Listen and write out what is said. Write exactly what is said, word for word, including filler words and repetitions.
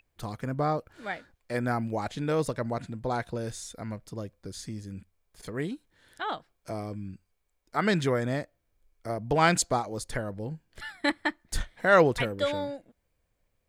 talking about. Right. And I'm watching those. Like I'm watching The Blacklist. I'm up to like the season three. Oh. Um, I'm enjoying it. Uh, Blind Spot was terrible. terrible, terrible I don't show.